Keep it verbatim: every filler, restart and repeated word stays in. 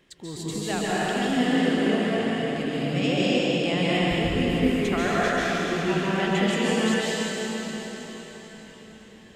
Schools two thousand May and free of charge.